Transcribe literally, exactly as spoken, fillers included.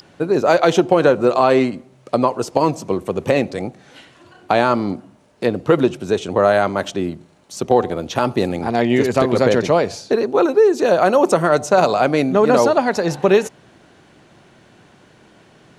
It is. I, I should point out that I am not responsible for the painting. I am in a privileged position where I am actually supporting it and championing. And are you, is that, was that painting. Your choice? It, well, it is, yeah. I know it's a hard sell. I mean, no, you no, know, it's not a hard sell, it's, but it's